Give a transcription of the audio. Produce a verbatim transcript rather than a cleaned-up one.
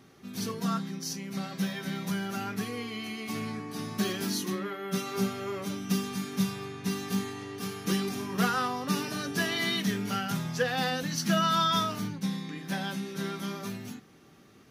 so I can see my baby when I leave this world. We were out on a date in my daddy's car. We hadn't driven